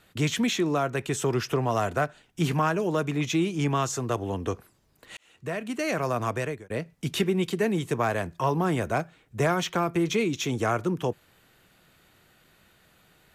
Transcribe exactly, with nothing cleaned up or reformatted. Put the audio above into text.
geçmiş yıllardaki soruşturmalarda ihmali olabileceği imasında bulundu. Dergide yer alan habere göre iki bin ikiden itibaren Almanya'da D H K P C için yardım toplanan